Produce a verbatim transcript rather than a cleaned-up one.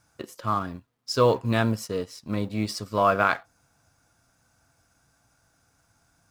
its time. Zork Nemesis made use of live act